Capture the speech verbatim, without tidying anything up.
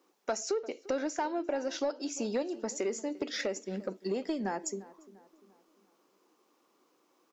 По сути, то же самое произошло и с ее непосредственным предшественником — Лигой Наций.